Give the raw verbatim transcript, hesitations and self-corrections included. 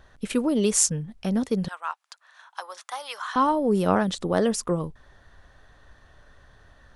If you will listen and not interrupt, I will tell you how we orange dwellers grow.